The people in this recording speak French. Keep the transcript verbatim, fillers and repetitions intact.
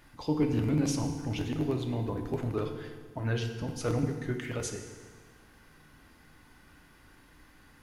Crocodile menaçant plongeait vigoureusement dans les profondeurs en agitant sa longue queue cuirassée.